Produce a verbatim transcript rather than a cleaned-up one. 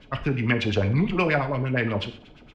achter. Die mensen zijn niet loyaal aan de Nederlandse